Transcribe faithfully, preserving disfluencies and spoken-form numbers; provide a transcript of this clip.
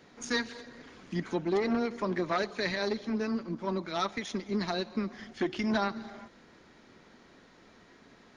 die Probleme von gewaltverherrlichenden und pornografischen Inhalten für Kinder